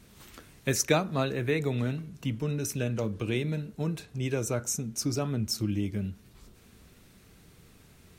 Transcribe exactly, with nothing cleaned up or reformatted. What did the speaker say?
Es gab mal Erwägungen, die Bundesländer Bremen und Niedersachsen zusammenzulegen.